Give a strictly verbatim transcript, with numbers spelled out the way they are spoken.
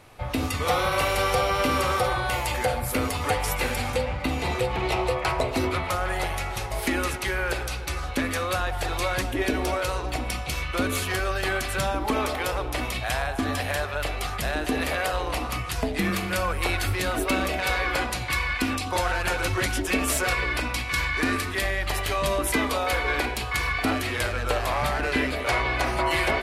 This game is called surviving.